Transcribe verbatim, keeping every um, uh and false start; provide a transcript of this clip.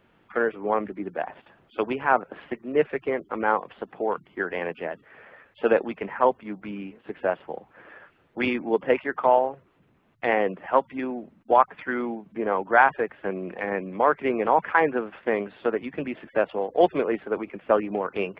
printers, we want them to be the best. So we have a significant amount of support here at Anajet so that we can help you be successful. We will take your call and help you walk through, you know, graphics and, and marketing and all kinds of things so that you can be successful, ultimately so that we can sell you more ink.